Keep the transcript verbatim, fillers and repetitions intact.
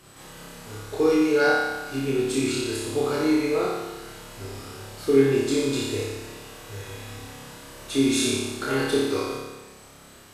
小指が指の中心ですと、他の指はそれに準じて中心からちょっと